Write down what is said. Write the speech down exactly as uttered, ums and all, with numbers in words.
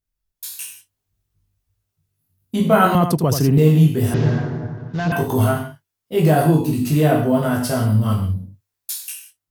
Ibe anọ atụkwasịrị n'elu ibe ha. N'akụkụ ha, ị ga-ahụ okirikiri abụọ na-acha anụnụ anụnụ.